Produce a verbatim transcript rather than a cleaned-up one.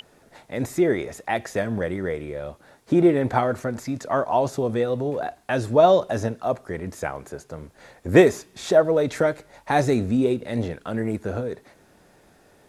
and Sirius X M Ready Radio. Heated and powered front seats are also available, as well as an upgraded sound system. This Chevrolet truck has a V eight engine underneath the hood.